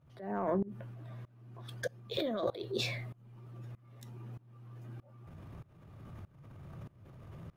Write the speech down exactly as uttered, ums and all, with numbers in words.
down to Italy.